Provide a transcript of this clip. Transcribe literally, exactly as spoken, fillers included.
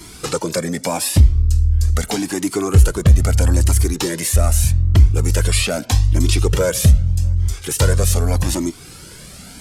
Vado a contare i miei passi, per quelli che dicono resta coi piedi per terra, le tasche ripiene di sassi. La vita che ho scelto, gli amici che ho persi, restare da solo la cosa mi...